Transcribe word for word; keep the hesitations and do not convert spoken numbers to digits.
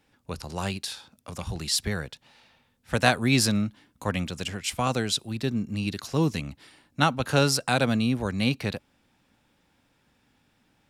with the light of the Holy Spirit. For that reason, according to the Church Fathers, we didn't need clothing, not because Adam and Eve were naked